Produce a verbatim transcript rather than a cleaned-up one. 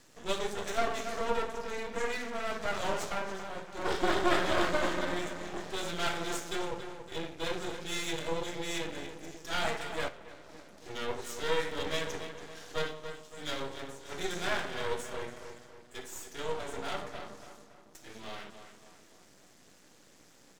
Lo que se queda mi control to the very when I've got Alzheimer's, it doesn't matter, they're still in bed with me and holding me and they die together. You know, it's very romantic. But, you know, but even that, you know, it's like, it still has an outcome in mind.